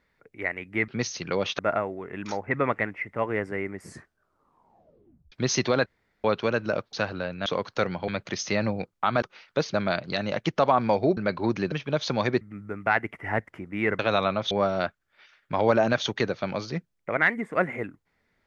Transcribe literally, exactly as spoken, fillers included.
يعني جيب ميسي اللي هو اشتغل. بقى، والموهبة ما كانتش طاغية زي ميسي. ميسي اتولد، هو اتولد لقى سهله الناس اكتر ما هو ما كريستيانو عمل. بس لما يعني اكيد طبعا موهوب، المجهود اللي مش بنفس موهبه من بعد اجتهاد كبير. اشتغل على نفسه هو، ما هو لقى نفسه كده، فاهم قصدي؟ طب انا عندي سؤال حلو.